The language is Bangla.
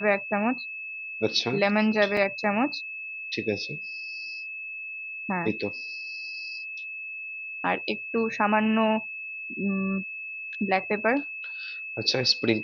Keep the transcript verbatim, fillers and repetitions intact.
এক চামচ, আচ্ছা, লেমন যাবে এক চামচ। ঠিক আছে, হ্যাঁ, এই তো। আর একটু সামান্য ব্ল্যাক পেপার। আচ্ছা, স্প্রিং